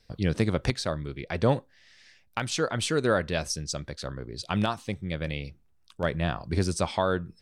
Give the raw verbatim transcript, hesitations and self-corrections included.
You know, think of a Pixar movie. I don't, I'm sure, I'm sure there are deaths in some Pixar movies. I'm not thinking of any right now because it's a hard,